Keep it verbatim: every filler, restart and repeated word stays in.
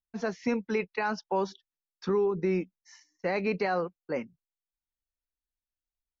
are simply transposed through the sagittal plane.